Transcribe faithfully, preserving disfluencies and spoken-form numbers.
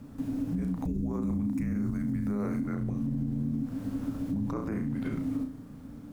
งั้นกูว่าถ้ามันแก้อะไรไม่ได้นะมึงมึงก็เต็มไปเถอะ